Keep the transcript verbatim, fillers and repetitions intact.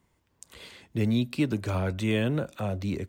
Deníky The Guardian a The